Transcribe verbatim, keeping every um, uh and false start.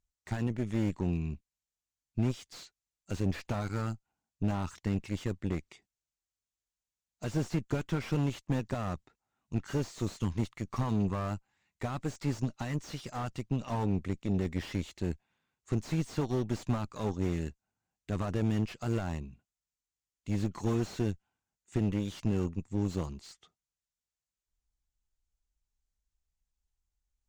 keine Bewegung, nichts als ein starrer, nachdenklicher Blick. Als es die Götter schon nicht mehr gab und Christus noch nicht gekommen war, gab es diesen einzigartigen Augenblick in der Geschichte, von Cicero bis Marc Aurel, da war der Mensch allein. Diese Größe finde ich nirgendwo sonst.